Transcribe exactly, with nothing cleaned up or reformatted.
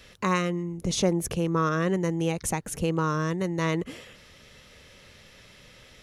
and the Shins came on, and then the X X came on, and then